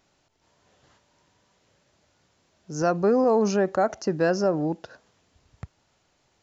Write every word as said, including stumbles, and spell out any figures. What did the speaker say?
забыла уже как тебя зовут